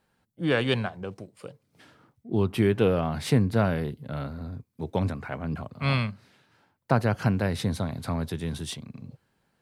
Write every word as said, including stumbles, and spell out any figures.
越来越难的部分？我觉得啊，现在呃，我光讲台湾好了，嗯，大家看待线上演唱会这件事情，